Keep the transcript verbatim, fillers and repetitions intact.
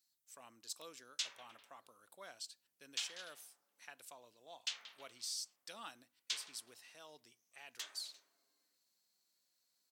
from disclosure upon a proper request, then the sheriff had to follow the law. What he's done is he's withheld the address.